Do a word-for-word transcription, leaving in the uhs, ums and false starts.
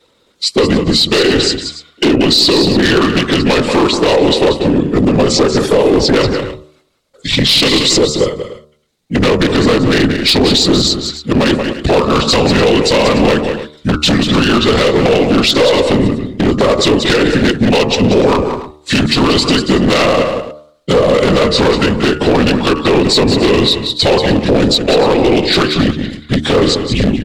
studying the space, it was so weird because my first thought was fuck you, and then my second thought was, yeah, he should have said that. You know, because I've made choices, and my partner's telling me all the time, like, you're two, three years ahead of all of your stuff, and you know, that's okay to get much more futuristic than that. Uh, and that's why I think Bitcoin and crypto and some of those talking points are a little tricky, because you